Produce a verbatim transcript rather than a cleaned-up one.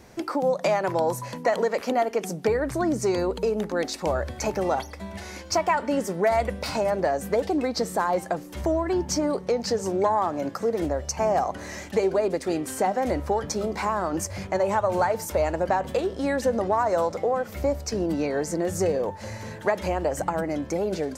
Cool animals that live at Connecticut's Beardsley Zoo in Bridgeport. Take a look. Check out these red pandas. They can reach a size of forty-two inches long, including their tail. They weigh between seven and fourteen pounds, and they have a lifespan of about eight years in the wild or fifteen years in a zoo. Red pandas are an endangered